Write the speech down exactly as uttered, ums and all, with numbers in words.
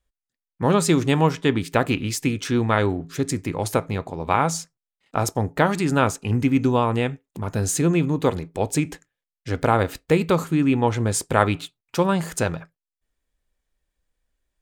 Možno si už nemôžete byť taký istý, či ju majú všetci tí ostatní okolo vás, a aspoň každý z nás individuálne má ten silný vnútorný pocit, že práve v tejto chvíli môžeme spraviť, čo len chceme.